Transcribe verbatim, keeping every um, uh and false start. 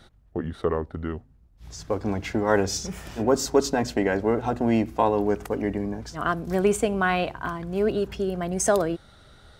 what you set out to do. Spoken like true artists. And what's what's next for you guys? How can we follow with what you're doing next? You know, I'm releasing my uh, new E P, my new solo E P.